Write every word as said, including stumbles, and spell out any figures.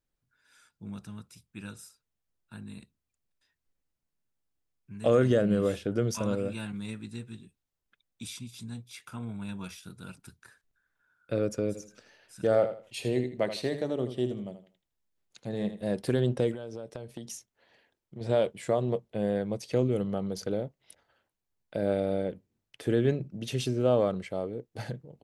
Bu matematik biraz hani ne Ağır gelmeye denir, başladı değil mi sana ağır da? gelmeye, bir de bir işin içinden çıkamamaya başladı artık. Evet, evet. Ya şey bak, şeye kadar okeydim ben. Hani e, türev integral zaten fix. Mesela şu an ma- e, matike alıyorum ben mesela. E, Türevin bir çeşidi daha varmış abi.